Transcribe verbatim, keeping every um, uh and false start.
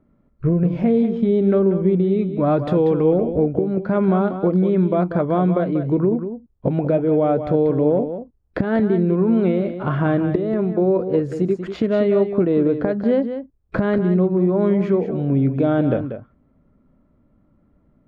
ruri haihi n'orubiri rwa tooro ogw'omukama Onyimba Kabamba Iguru omugabe wa tooro kandi ni rumwe aha ndembo ezirikukirayo kureebeka gye kandi n'obuyonjo omu Uganda.